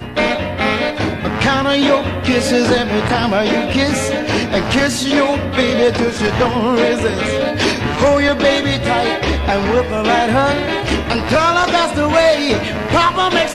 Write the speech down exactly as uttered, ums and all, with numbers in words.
Count on your kisses every time you kiss, and kiss your baby till she don't resist. Hold your baby tight and whip her right her, and tell her that's the way Papa makes